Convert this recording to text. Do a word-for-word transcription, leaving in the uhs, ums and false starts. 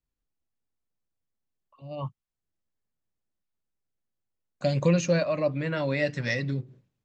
اه، كان كل شويه يقرب منها وهي تبعده.